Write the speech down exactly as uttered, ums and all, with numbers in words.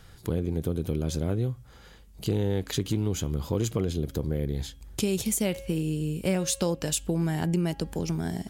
που έδινε τότε το Last Radio και ξεκινούσαμε χωρίς πολλές λεπτομέρειες. Και είχες έρθει έως τότε, ας πούμε, αντιμέτωπος με